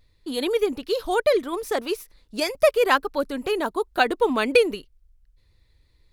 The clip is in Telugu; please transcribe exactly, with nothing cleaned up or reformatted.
ఎనిమిదింటికి హోటల్ రూమ్ సర్వీస్ ఎంతకీ రాకపోతుంటే నాకు కడుపు మండింది.